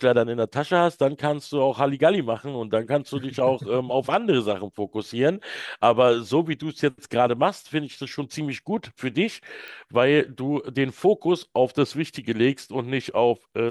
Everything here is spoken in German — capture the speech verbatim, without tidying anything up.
Software dann in der Tasche hast, dann kannst du auch Halligalli machen und dann kannst du dich auch ähm, auf andere Sachen fokussieren. Aber so wie du es jetzt gerade machst, finde ich das schon ziemlich gut für dich, weil du den Fokus auf das Wichtige legst und nicht auf äh,